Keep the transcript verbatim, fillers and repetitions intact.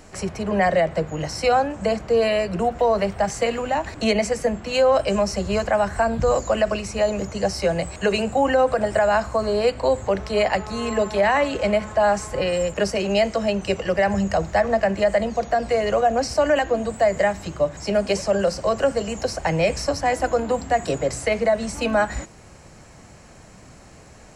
existir una rearticulación de este grupo, de esta célula, y en ese sentido hemos seguido trabajando con la Policía de Investigaciones. Lo vinculo con el trabajo de ECO porque aquí lo que hay en estos eh, procedimientos en que logramos incautar una cantidad tan importante de droga no es solo la conducta de tráfico, sino que son los otros delitos anexos a esa conducta que per se es gravísima.